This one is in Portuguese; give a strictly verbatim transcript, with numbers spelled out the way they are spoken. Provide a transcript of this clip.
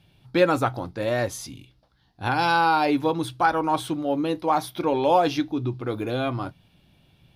Apenas acontece. Ah, e vamos para o nosso momento astrológico do programa.